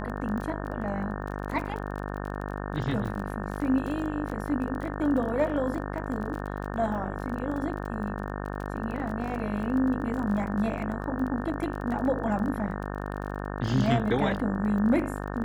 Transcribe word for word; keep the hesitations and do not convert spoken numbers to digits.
cái tính chất gọi là thách ấy. Kiểu phải, phải suy nghĩ phải suy nghĩ một cách tương đối đấy, logic các thứ, đòi hỏi suy nghĩ logic thì chị nghĩ là nghe cái những cái dòng nhạc nhẹ nó không không kích thích não bộ lắm phải nghe mấy cái kiểu remix